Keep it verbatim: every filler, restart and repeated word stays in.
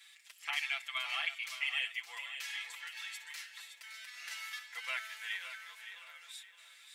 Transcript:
Kind enough to my liking. He did. He wore one of these for at least three years. Go back to the video and you'll notice.